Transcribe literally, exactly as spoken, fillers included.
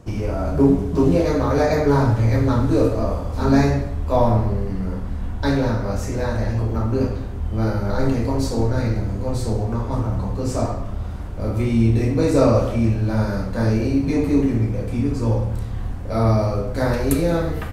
Thì đúng đúng như em nói là em làm thì em nắm được ở Ireland, còn anh làm ở Sila thì anh cũng nắm được, và anh thấy con số này là một con số nó hoàn toàn có cơ sở. Vì đến bây giờ thì là cái bê o quy thì mình đã ký được rồi. Uh, cái